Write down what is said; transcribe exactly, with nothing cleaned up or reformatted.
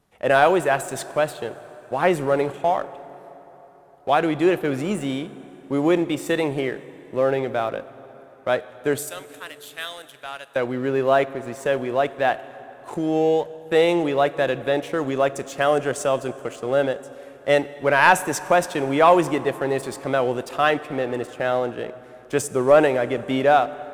And I always ask this question, why is running hard? Why do we do it? If it was easy, we wouldn't be sitting here learning about it, right? There's some kind of challenge about it that we really like. As we said, we like that cool thing. We like that adventure. We like to challenge ourselves and push the limits. And when I ask this question, we always get different answers come out. Well, the time commitment is challenging. Just the running, I get beat up.